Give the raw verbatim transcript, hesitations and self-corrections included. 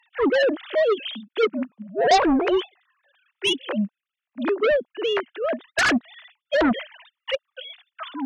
For God's sake, he didn't warn me. Speaking, you will please to understand. In